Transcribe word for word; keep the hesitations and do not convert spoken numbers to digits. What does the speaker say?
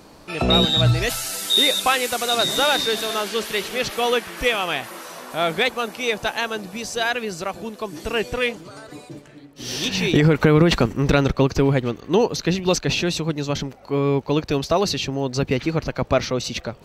Правильно ведений м'яч. І, пані та панове, завершується у нас зустріч між колективами Гетьман Київ та ем енд бі Сервіс з рахунком три-три. Нічий. Ігор Криворучко, тренер колективу Гетьман. Ну, скажіть, будь ласка, що сьогодні з вашим колективом сталося? Чому от за п'ять ігор така перша осічка?